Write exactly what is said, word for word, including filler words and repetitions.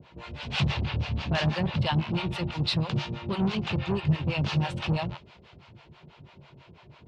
पर अगर जैकलीन से पूछो, उन्होंने कितने घंटे अभ्यास किया?